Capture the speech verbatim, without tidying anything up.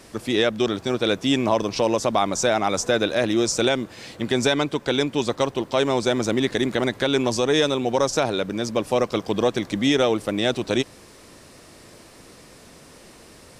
في اياب دور ال اثنين وثلاثين النهارده ان شاء الله سبعة مساء على استاد الاهلي والسلام. يمكن زي ما انتم اتكلمتوا وذكرتوا القائمه وزي ما زميلي كريم كمان اتكلم، نظريا المباراه سهله بالنسبه لفارق القدرات الكبيره والفنيات وتاريخ